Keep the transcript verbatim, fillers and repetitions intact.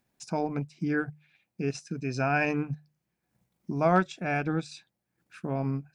installment here is to design large adders from